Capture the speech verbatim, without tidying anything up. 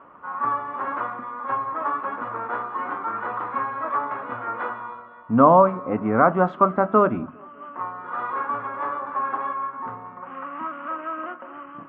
Noi ed i radioascoltatori.